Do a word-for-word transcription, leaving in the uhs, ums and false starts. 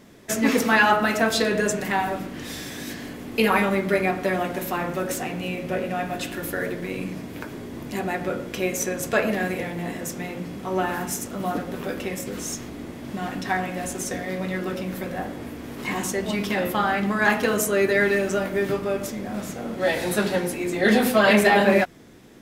Because my my tough show doesn't have, you know, I only bring up there like the five books I need, but you know I much prefer to be have my bookcases. But you know the internet has made, alas, a lot of the bookcases not entirely necessary when you're looking for that passage One you can't thing. find. Miraculously, there it is on Google Books, you know. So right, and sometimes easier to find. Exactly.